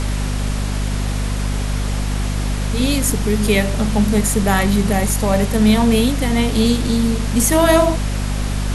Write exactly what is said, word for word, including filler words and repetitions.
Isso, porque a, a complexidade da história também aumenta, né? E, e isso eu